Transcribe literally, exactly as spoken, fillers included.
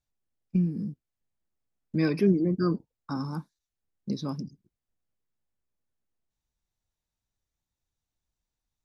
嗯，没有，就你那个啊，你说。